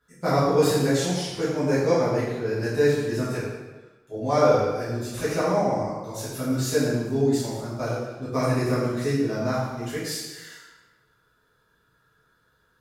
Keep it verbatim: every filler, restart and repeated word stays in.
Par rapport aux scènes d'action, je suis complètement d'accord avec la thèse du désintérêt. Pour moi, elle nous dit très clairement, dans cette fameuse scène à nouveau où ils sont en train de parler des termes de clé de la marque Matrix,